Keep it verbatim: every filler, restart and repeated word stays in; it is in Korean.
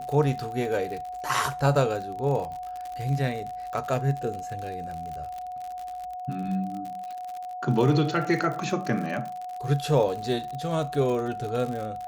고리 두 개가 이렇게 딱 닫아가지고 굉장히 깝깝했던 생각이 납니다. 음, 그 머리도 짧게 깎으셨겠네요? 그렇죠. 이제 중학교를 들어가면